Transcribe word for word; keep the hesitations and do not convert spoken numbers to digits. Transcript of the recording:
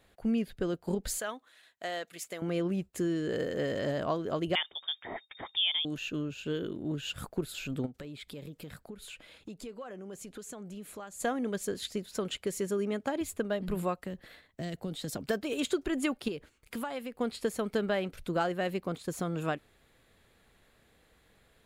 comido pela corrupção, uh, por isso tem uma elite uh, oligárquica. Os, os, os recursos de um país que é rico em recursos e que agora numa situação de inflação e numa situação de escassez alimentar isso também provoca uh, contestação. Portanto, isto tudo para dizer o quê? Que vai haver contestação também em Portugal e vai haver contestação nos vários